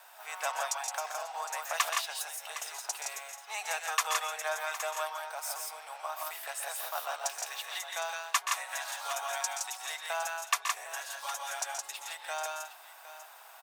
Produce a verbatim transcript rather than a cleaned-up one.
Vida mãe nunca mamou, nem faz festa, cê fez o quê? Ninguém teu dono, minha vida mãe nunca assumiu numa filha. Cê fala lá, cê explica. Cê explica. Cê explica.